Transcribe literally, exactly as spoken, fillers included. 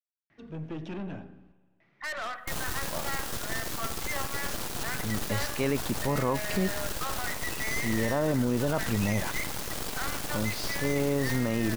Es que el equipo Rocket y era de muy de la primera, entonces me